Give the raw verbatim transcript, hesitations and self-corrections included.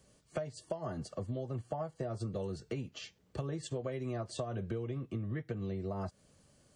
face fines of more than five thousand dollars each. Police were waiting outside a building in Ripponlea last